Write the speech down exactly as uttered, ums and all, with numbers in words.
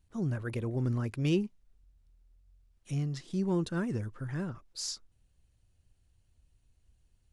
He'll never get a woman like me. And he won't either, perhaps.